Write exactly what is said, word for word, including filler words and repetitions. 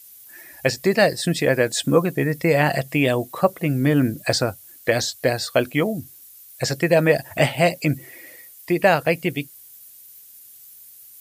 Altså det, der synes jeg, der er det smukke ved det, det er, at det er jo kobling mellem altså, deres, deres religion. Altså det der med at have en, det der er rigtig vigtigt,